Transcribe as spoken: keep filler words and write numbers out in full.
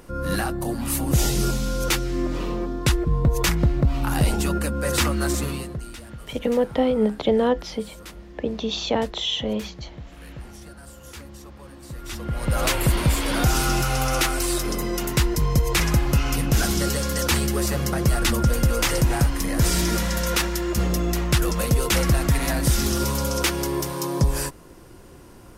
La confusión ha hecho que personas hoy en día... Перемотай на тринадцать пятьдесят шесть. Es empañar lo bello de la creación, lo bello de la creación.